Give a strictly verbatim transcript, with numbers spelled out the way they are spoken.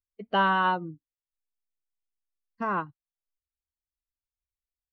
ติดตามค่ะ